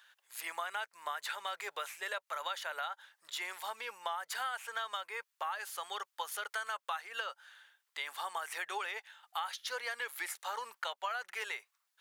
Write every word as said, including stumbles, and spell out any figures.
विमानात माझ्या मागे बसलेल्या प्रवाशाला जेव्हा मी माझ्या आसनामागे पाय समोर पसरताना पाहिलं तेव्हा माझे डोळे आश्चर्याने विस्फारून कपाळात गेले.